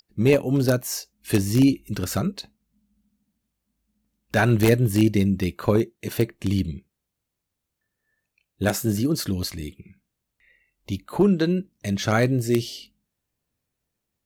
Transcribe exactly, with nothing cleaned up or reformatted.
mehr Umsatz für Sie interessant? Dann werden Sie den Decoy-Effekt lieben. Lassen Sie uns loslegen. Die Kunden entscheiden sich